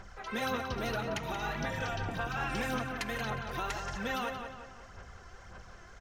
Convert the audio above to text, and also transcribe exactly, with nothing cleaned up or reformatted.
मेरा मेरा भाई मेरा भाई मेरा मेरा भाई मेरा